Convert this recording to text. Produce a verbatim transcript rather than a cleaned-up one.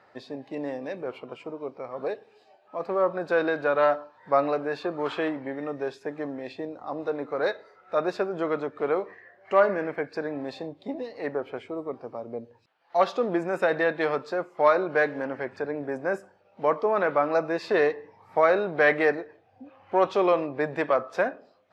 Machine কিনে এনে ব্যবসাটা শুরু করতে হবে। অথবা আপনি চাইলে যারা বাংলাদেশে বসেই বিভিন্ন দেশ থেকে মেশিন আমদানি করে তাদের সাথে যোগাযোগ করেও টয় ম্যানুফ্যাকচারিং মেশিন কিনে এই ব্যবসা শুরু করতে পারবেন। অষ্টম বিজনেস আইডিয়াটি হচ্ছে ফয়েল ব্যাগ ম্যানুফ্যাকচারিং বিজনেস। বর্তমানে বাংলাদেশে ফয়েল ব্যাগের প্রচলন বৃদ্ধি পাচ্ছে।